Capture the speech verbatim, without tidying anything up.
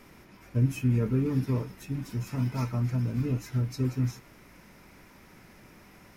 本曲也被用作君子上大冈站的列车接见时。